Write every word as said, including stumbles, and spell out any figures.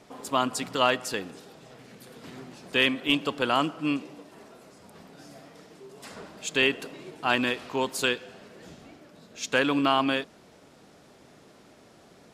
zweitausenddreizehn. Dem Interpellanten steht eine kurze Stellungnahme